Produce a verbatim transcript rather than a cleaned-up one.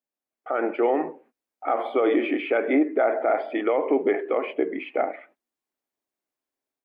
پنجم، افزایش شدید در تحصیلات و بهداشت بیشتر.